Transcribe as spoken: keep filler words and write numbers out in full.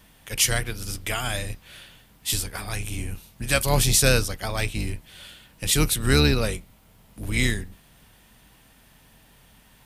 attracted to this guy. She's like, I like you. That's all she says, like, I like you. And she looks really, like, weird.